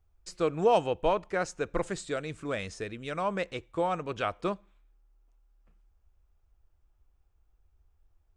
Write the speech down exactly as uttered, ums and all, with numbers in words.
questo nuovo podcast Professione Influencer. Il mio nome è Coan Boggiatto.